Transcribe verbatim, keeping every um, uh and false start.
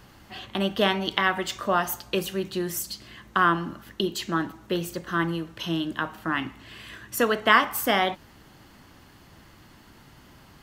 And again, the average cost is reduced um, each month based upon you paying upfront. So with that said,